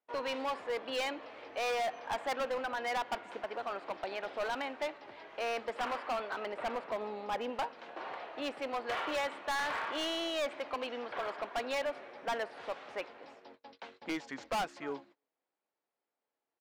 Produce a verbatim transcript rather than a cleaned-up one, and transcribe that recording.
Tuvimos eh, bien eh, hacerlo de una manera participativa con los compañeros solamente. Eh, empezamos con, amenizamos con marimba, hicimos las fiestas y este, convivimos con los compañeros, darles sus obsequios. Este espacio